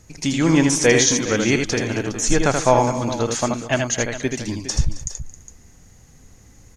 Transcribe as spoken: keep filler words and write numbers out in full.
Die Union Station überlebte in reduzierter Form und wird von Amtrak bedient.